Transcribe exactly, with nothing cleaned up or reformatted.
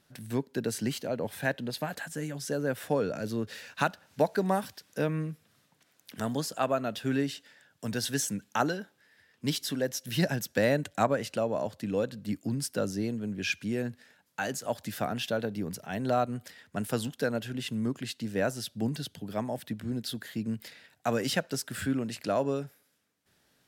wirkte das Licht halt auch fett und das war tatsächlich auch sehr, sehr voll. Also hat Bock gemacht. Ähm, man muss aber natürlich, und das wissen alle, nicht zuletzt wir als Band, aber ich glaube auch die Leute, die uns da sehen, wenn wir spielen, als auch die Veranstalter, die uns einladen. Man versucht da natürlich ein möglichst diverses, buntes Programm auf die Bühne zu kriegen. Aber ich habe das Gefühl und ich glaube,